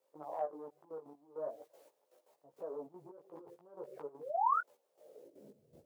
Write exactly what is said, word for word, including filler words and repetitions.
in our audience here in the U S. Okay, when you give to this ministry,